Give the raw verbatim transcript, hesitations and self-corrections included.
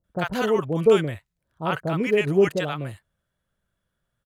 ᱠᱟᱛᱷᱟ ᱨᱚᱲ ᱵᱚᱱᱫᱚᱭ ᱢᱮ ᱟᱨ ᱠᱟᱹᱢᱤ ᱨᱮ ᱨᱩᱣᱟᱹᱲ ᱪᱟᱞᱟᱜ ᱢᱮ।